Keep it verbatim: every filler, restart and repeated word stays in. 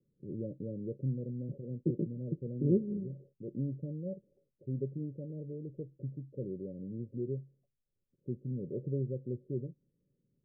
Yani, yani yakınlarından falan çekmeler falan yapıyor. Ve insanlar, kıydaki insanlar böyle çok küçük kalıyordu yani. Yüzleri çekilmiyordu. O kadar uzaklaşıyordu.